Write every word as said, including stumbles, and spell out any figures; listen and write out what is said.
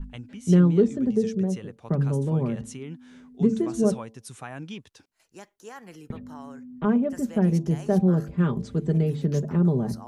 ein bisschen mehr über diese spezielle Podcast-Folge erzählen und was es heute zu feiern gibt. Ja, gerne, lieber Paul. I have decided to settle accounts with the nation of Amalek.